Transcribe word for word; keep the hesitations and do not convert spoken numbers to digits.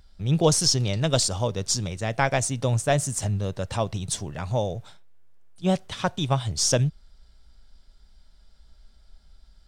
民国四十年那个时候的志美斋大概是一栋三四层楼的套地处，然后因为它地方很深，